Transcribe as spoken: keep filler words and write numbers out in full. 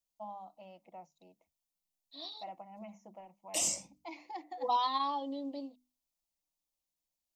O eh, CrossFit, para ponerme súper fuerte. ¡Wow! No inventes.